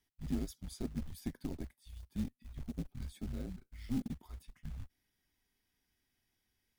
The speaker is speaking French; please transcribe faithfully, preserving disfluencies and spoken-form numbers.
Il est responsable du secteur d'activité et du groupe national Jeux et pratiques ludiques.